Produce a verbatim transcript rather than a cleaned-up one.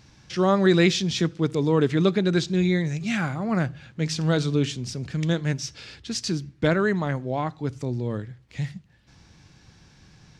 strong relationship with the Lord, if you're looking to this new year and you think, yeah, I want to make some resolutions, some commitments, just to bettering my walk with the Lord, okay?